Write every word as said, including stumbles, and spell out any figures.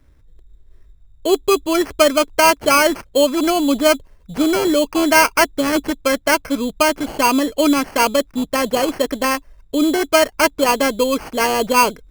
उप पुलस प्रवक्ता चार्ल्स ओविनो मुजब, जि'नें लोकें दा हत्याएं च परतक्ख रूपा च शामल होना साबत कीता जाई सकदा ऐ, उं'दे पर हत्या दा दोश लाया जाग।